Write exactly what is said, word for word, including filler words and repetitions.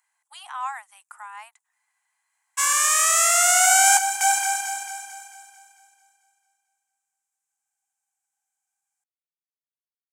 "We are," they cried.